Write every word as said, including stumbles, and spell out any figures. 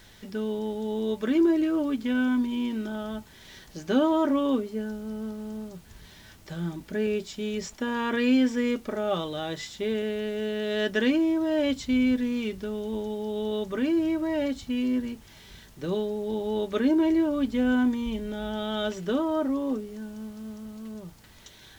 Добрим людям і на здоров'я. Там пречиста ризи прала, щедрий вечір і добрий вечір, добрим людям і на здоров'я.